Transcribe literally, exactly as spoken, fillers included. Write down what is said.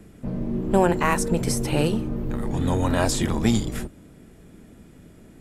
No one asked me to stay. Well, no one asked you to leave.